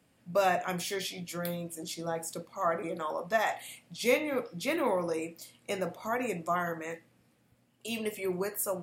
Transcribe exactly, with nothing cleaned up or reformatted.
but I'm sure she drinks and she likes to party and all of that. Genu- generally, in the party environment, even if you're with someone